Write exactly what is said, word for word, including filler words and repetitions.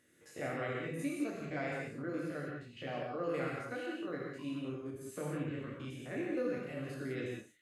Yeah, right. It seems like you guys have really started to gel early on, especially for a team with with so many different pieces. How do you feel the chemistry is